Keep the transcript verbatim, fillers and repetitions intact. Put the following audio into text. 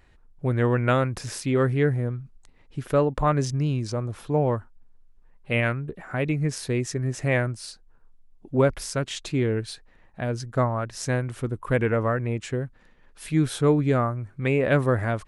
When there were none to see or hear him, he fell upon his knees on the floor, and, hiding his face in his hands, wept such tears as God send for the credit of our nature, few so young may ever have